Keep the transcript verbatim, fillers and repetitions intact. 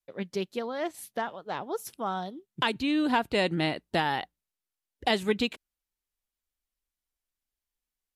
ridiculous. That that was fun. I do have to admit that as ridiculous